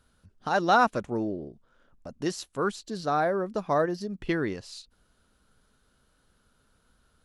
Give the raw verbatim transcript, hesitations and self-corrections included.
I laugh at Raoul, but this first desire of the heart is imperious.